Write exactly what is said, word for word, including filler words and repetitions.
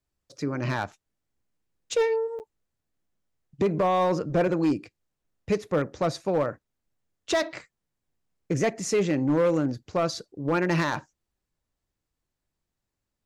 two and a half. Ching. Big balls, bet of the week. Pittsburgh plus four. Check. Exact decision, New Orleans plus one and a half.